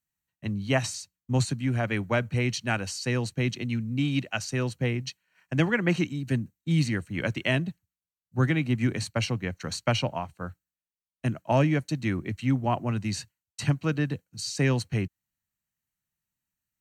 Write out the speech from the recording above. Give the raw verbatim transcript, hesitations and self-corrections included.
And yes, most of you have a web page, not a sales page, and you need a sales page. And then we're going to make it even easier for you. At the end, we're going to give you a special gift or a special offer. And all you have to do, if you want one of these templated sales pages,